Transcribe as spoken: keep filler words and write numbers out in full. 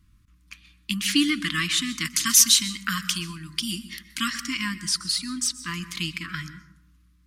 In viele Bereiche der klassischen Archäologie brachte er Diskussionsbeiträge ein.